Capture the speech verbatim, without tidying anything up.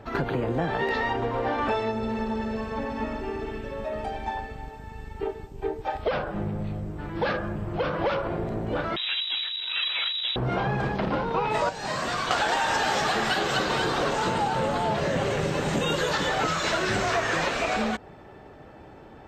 Probably alert.